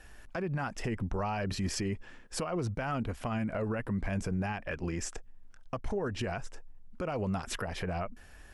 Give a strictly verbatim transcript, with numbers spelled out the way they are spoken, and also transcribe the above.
I did not take bribes, you see, so I was bound to find a recompense in that at least. A poor jest, but I will not scratch it out.